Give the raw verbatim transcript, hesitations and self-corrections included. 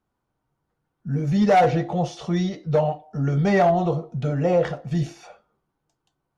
Le village est construit dans le méandre de l'Hers vif.